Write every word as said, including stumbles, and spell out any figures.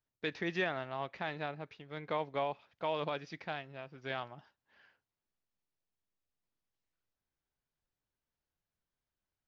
被推荐了，然后看一下它评分高不高，高的话就去看一下，是这样吗？